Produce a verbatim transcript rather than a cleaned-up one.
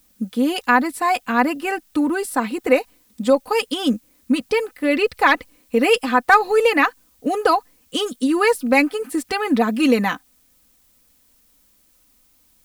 ᱜᱮᱼᱟᱨᱮ ᱥᱟᱭ ᱟᱨᱮ ᱜᱮᱞ ᱛᱩᱨᱩᱭ ᱥᱟᱹᱦᱤᱛ ᱨᱮ ᱡᱚᱠᱷᱮᱡ ᱤᱧ ᱢᱤᱫᱴᱟᱝ ᱠᱨᱮᱰᱤᱴ ᱠᱟᱨᱰ ᱨᱮᱡ ᱦᱟᱛᱟᱣ ᱦᱩᱭ ᱞᱮᱱᱟ ᱩᱱᱫᱚ ᱤᱧ ᱤᱭᱩ ᱮᱥ ᱵᱮᱝᱠᱤᱝ ᱥᱤᱥᱴᱮᱢᱤᱧ ᱨᱟᱹᱜᱤ ᱞᱮᱱᱟ ᱾